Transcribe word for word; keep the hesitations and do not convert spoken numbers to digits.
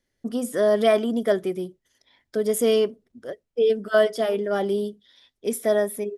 उनकी रैली निकलती थी। तो जैसे सेव गर्ल चाइल्ड वाली, इस तरह से